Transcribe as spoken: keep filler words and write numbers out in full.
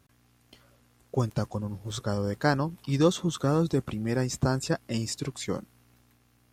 Cuenta con un Juzgado Decano y dos Juzgados de Primera Instancia e Instrucción.